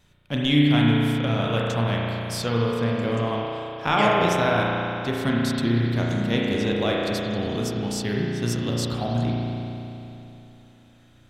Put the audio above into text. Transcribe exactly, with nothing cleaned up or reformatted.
a new kind of uh, electronic solo thing going on. How yeah. is that different to Captain Cake? Is it like just more, is it more serious? Is it less comedy?